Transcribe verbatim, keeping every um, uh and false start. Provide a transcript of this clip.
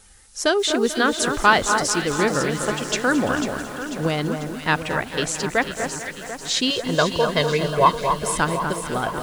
So she was not surprised to see the river in such a turmoil when, after a hasty breakfast, she and Uncle Henry walked beside the flood.